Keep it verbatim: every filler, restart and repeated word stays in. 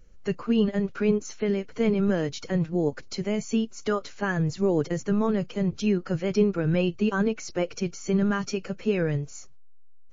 The Queen and Prince Philip then emerged and walked to their seats. Fans roared as the monarch and Duke of Edinburgh made the unexpected cinematic appearance.